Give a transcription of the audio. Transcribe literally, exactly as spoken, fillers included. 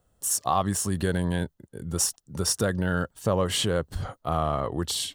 obviously getting it, the, the Stegner Fellowship, uh, which